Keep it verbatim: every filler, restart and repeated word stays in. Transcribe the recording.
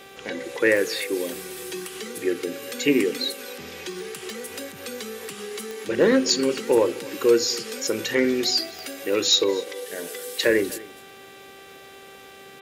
and requires fewer building materials. But that's not all, because sometimes they also uh, challenging.